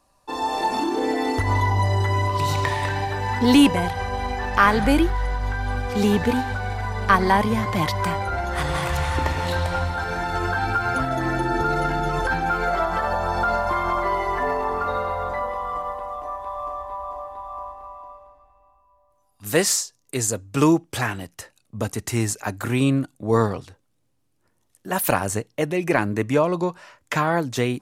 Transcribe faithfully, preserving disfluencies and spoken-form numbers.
Liber, alberi, libri all'aria aperta. This is a blue planet, but it is a green world. La frase è del grande biologo Carl J.